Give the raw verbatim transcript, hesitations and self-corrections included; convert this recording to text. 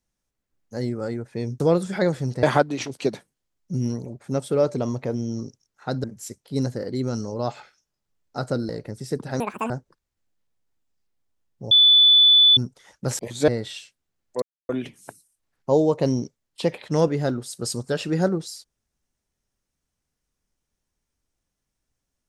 ايوه ايوه فهمت برضه، في حاجه ما اي فهمتهاش. حد يشوف كده. أمم، وفي نفس الوقت لما كان حد بسكينه تقريبا وراح قتل، كان في ست حامل راح قتلها. بس ما ازاي؟ فهمتهاش. قول لي. هو كان شاكك ان هو بيهلوس بس ما طلعش بيهلوس.